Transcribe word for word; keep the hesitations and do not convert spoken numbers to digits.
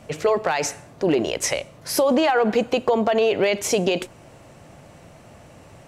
Floor price তুলে নিয়েছে। Saudi আরব ভিত্তিক কোম্পানি রেড সি গেট